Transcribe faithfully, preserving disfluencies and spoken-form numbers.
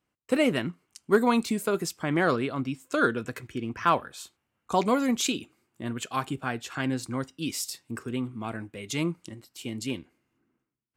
Today, then, we're going to focus primarily on the third of the competing powers, called Northern Qi, and which occupied China's northeast, including modern Beijing and Tianjin.